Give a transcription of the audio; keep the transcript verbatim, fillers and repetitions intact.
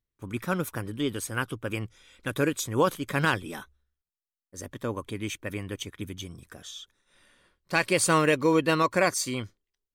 Republikanów kandyduje do Senatu pewien notoryczny łotr i kanalia. Zapytał go kiedyś pewien dociekliwy dziennikarz. Takie są reguły demokracji.